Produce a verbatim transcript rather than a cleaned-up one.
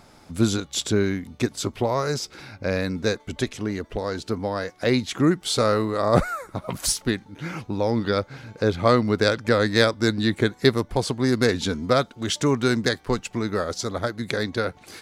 visits to get supplies, and that particularly applies to my age group. So uh, I've spent longer at home without going out than you could ever possibly imagine. But we're still doing Back Porch Bluegrass, and I hope you're going to